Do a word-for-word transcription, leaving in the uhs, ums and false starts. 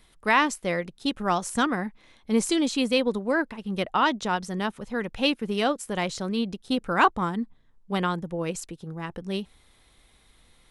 grass there to keep her all summer, and as soon as she is able to work, I can get odd jobs enough with her to pay for the oats that I shall need to keep her up on," went on the boy, speaking rapidly.